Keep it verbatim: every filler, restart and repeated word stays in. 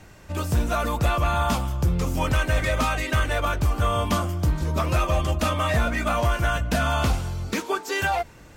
tusinza lugaba tufuna nebye balina ne batunoma kyokanga bomukama yabibawanadda bikukira